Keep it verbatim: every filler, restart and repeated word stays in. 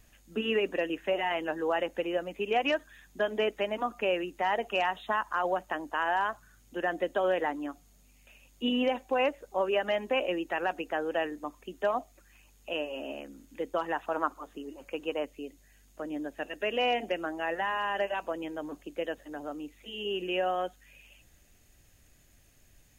vive y prolifera en los lugares peridomiciliarios, donde tenemos que evitar que haya agua estancada durante todo el año. Y después, obviamente, evitar la picadura del mosquito eh, de todas las formas posibles. ¿Qué quiere decir? Poniéndose repelente, manga larga, poniendo mosquiteros en los domicilios.